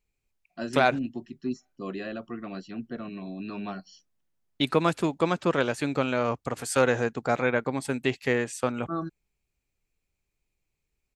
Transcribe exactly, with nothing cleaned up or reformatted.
Así como Claro. un poquito de historia de la programación, pero no, no más. ¿Y cómo es tu, cómo es tu relación con los profesores de tu carrera? ¿Cómo sentís que son los...